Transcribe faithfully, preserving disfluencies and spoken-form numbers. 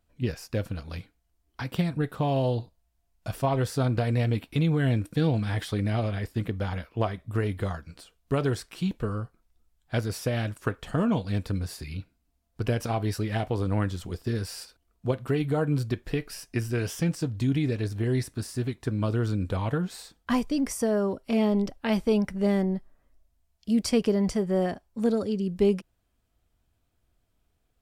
Yes, definitely. I can't recall a father-son dynamic anywhere in film, actually, now that I think about it, like Grey Gardens. Brothers Keeper has a sad fraternal intimacy, but that's obviously apples and oranges with this. What Grey Gardens depicts is that a sense of duty that is very specific to mothers and daughters? I think so, and I think then you take it into the Little Edie Big